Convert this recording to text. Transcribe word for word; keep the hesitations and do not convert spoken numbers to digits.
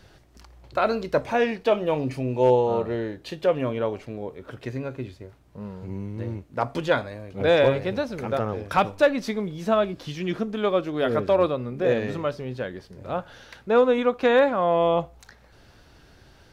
다른 기타 팔 점 영 준 거를 어. 칠 점 영이라고 준 거 그렇게 생각해 주세요. 음. 네, 나쁘지 않아요. 이거. 네, 네, 괜찮습니다. 간단하고. 갑자기 지금 이상하게 기준이 흔들려가지고 약간 네. 떨어졌는데 네. 무슨 말씀인지 알겠습니다. 네, 오늘 이렇게 어.